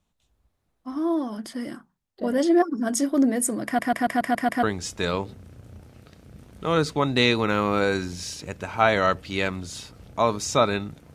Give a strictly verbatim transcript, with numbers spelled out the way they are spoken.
哦，这样，我在对，这边好像几乎都没怎么看看看看看看看。Still, noticed one day when I was at the higher R P Ms, all of a sudden